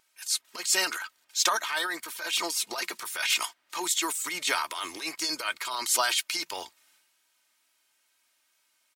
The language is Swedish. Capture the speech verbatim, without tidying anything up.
It's like Sandra. Start hiring professionals like a professional. Post your free job on linkedin dot com slash people